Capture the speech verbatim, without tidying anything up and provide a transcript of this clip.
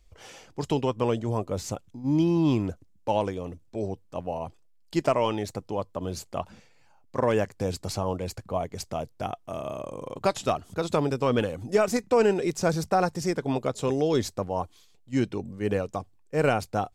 Musta tuntuu, että meillä on Juhan kanssa niin paljon puhuttavaa kitaroinnista, tuottamisesta, projekteista, soundeista, kaikesta, että äh, katsotaan, katsotaan miten toi menee. Ja sitten toinen itse asiassa, tää lähti siitä, kun mä katsoin loistavaa YouTube-videota eräästä